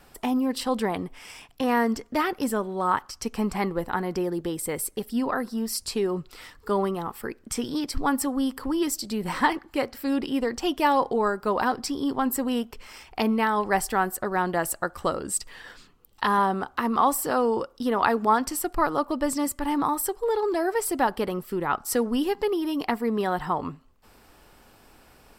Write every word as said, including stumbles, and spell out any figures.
and your children. And that is a lot to contend with on a daily basis. If you are used to going out for to eat once a week, we used to do that, get food either takeout or go out to eat once a week, and now restaurants around us are closed. Um, I'm also, you know, I want to support local business, but I'm also a little nervous about getting food out. So we have been eating every meal at home.